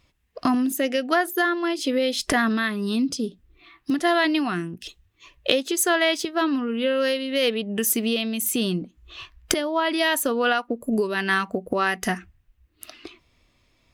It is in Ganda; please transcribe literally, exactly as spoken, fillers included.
Omusege gwazzaamu ekibe ekitamaanyi nti, mutabani wange, ekisolo ekiva mu lulyo lw'ebiba ebiddusi by'emisinde, tewali asobola kukugoba n'akukwata.